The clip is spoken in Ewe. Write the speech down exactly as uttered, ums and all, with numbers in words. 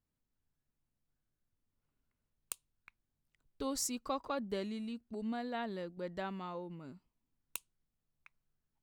To si kɔkɔ de lilikpo me la le gbedamawo me.